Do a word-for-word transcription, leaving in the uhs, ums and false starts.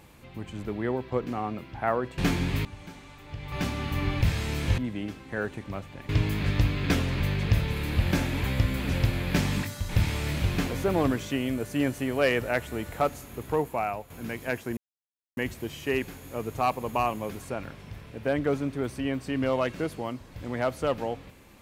which is the wheel we're putting on the Power T V Heretic Mustang. A similar machine, the C N C lathe, actually cuts the profile and make, actually makes the shape of the top of the bottom of the center. It then goes into a C N C mill like this one, and we have several,